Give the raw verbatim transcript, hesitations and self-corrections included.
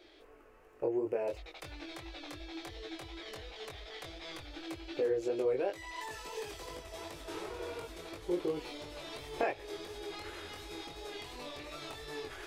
a Woobat. There is a Noibat. Oh gosh. Heck.